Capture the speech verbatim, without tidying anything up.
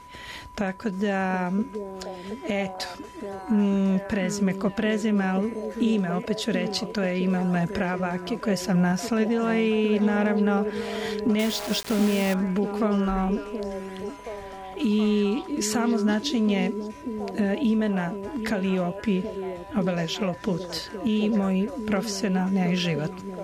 Tako da, eto, m, prezime ko prezime, ali ime, opet ću reći, to je ime od moje pravake koje sam nasledila i naravno nešto što mi je bukvalno i samo značenje e, imena Kaliopi obeležilo put i moj profesionalni, a i život.